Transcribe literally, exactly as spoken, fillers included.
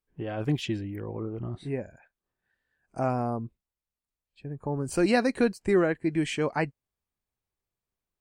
Yeah, I think she's a year older than us. Yeah. Um, Jenna Coleman. So, yeah, they could theoretically do a show. I